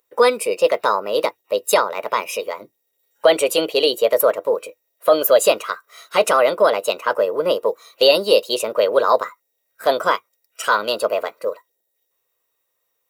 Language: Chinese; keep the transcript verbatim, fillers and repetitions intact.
官指这个倒霉的被叫来的办事员。官指精疲力竭地做着布置，封锁现场，还找人过来检查鬼屋内部，连夜提审鬼屋老板。很快，场面就被稳住了。